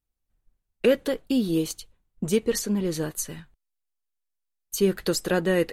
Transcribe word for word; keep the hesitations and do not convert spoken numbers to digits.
Это и есть деперсонализация. Те, кто страдает